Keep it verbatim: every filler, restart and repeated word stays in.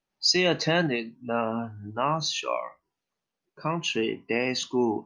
She attended the North Shore Country Day School.